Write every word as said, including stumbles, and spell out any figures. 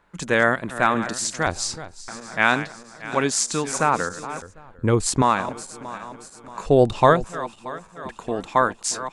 there and found distress, and, what is still sadder, no smiles, cold hearth and cold hearts.